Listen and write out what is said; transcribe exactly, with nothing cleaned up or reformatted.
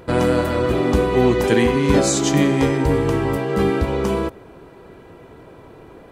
o triste